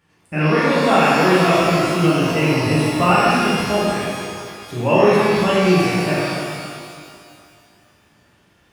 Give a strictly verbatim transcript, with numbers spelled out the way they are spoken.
And a real guy worried about putting food on the table, his body's been programmed to always be playing music.